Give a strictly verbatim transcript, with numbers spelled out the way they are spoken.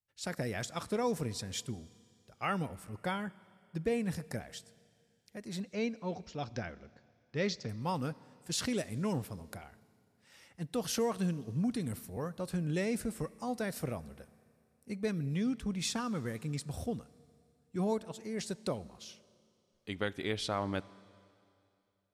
zakt hij juist achterover in zijn stoel, de armen over elkaar, de benen gekruist. Het is in één oogopslag duidelijk. Deze twee mannen verschillen enorm van elkaar. En toch zorgde hun ontmoeting ervoor dat hun leven voor altijd veranderde. Ik ben benieuwd hoe die samenwerking is begonnen. Je hoort als eerste Thomas. Ik werkte eerst samen met